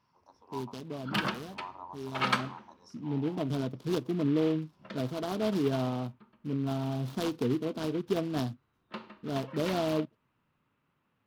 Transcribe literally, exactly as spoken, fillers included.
Thì chạy bền như vậy á, thì uh, mình cũng đồng thời là tập thể dục của mình luôn. Rồi sau đó đó thì uh, mình uh, xoay kỹ cổ tay cổ chân nè, rồi để uh,